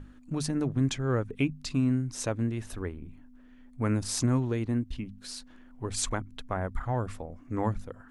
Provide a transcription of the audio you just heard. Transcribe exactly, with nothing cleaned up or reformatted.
was in the winter of eighteen seventy-three, when the snow-laden peaks were swept by a powerful norther.